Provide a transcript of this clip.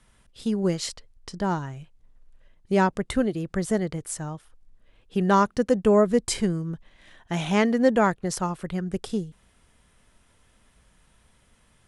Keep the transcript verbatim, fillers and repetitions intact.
He wished to die. The opportunity presented itself. He knocked at the door of the tomb. A hand in the darkness offered him the key.